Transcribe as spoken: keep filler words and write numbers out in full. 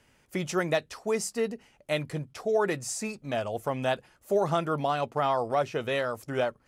featuring that twisted and contorted seat metal from that four hundred mile per hour rush of air through that